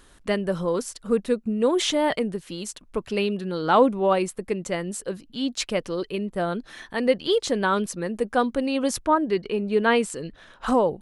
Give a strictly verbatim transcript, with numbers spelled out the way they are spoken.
Then the host, who took no share in the feast, proclaimed in a loud voice the contents of each kettle in turn, and at each announcement the company responded in unison, "Ho!"